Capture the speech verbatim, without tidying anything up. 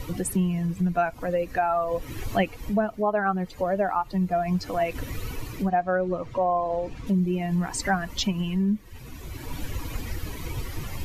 the scenes in the book where they go, like, wh- while they're on their tour, they're often going to, like, whatever local Indian restaurant chain